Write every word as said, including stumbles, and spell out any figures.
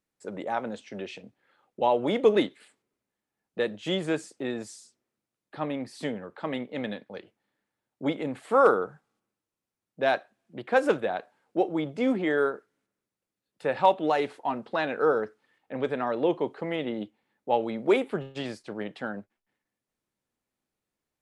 of the Adventist tradition, while we believe that Jesus is coming soon or coming imminently, we infer that because of that, what we do here to help life on planet Earth and within our local community while we wait for Jesus to return